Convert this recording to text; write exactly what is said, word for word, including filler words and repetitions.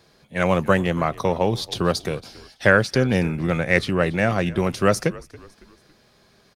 And I want to bring in my co-host, Tereska Harrison, and we're going to ask you right now, how you doing, Tereska?